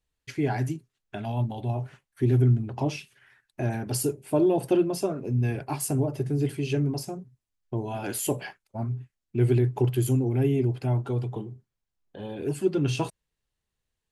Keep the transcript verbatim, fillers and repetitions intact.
فيها عادي، يعني هو الموضوع في ليفل من النقاش. آه بس فلو افترض مثلا ان احسن وقت تنزل فيه الجيم مثلا هو الصبح، تمام، ليفل الكورتيزون قليل وبتاع الجو ده كله. آه افرض ان الشخص